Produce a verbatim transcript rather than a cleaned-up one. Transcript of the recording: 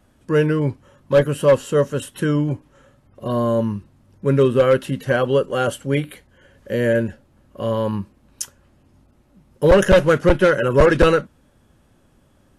Brand new Microsoft Surface two um, Windows R T tablet last week, and um, I want to connect my printer, and I've already done it.